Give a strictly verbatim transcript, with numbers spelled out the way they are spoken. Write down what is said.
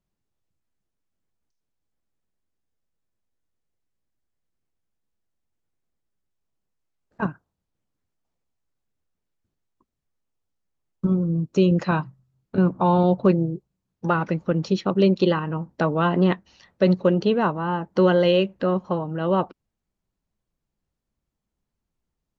ค่ะอืมจริงค่ะเอออ๋อคุณบาเป็นคนที่ชอบเล่นกีฬาเนาะแต่ว่าเนี่ยเป็นคนที่แบบว่าตัวเล็กตัวผอมแล้วแบบ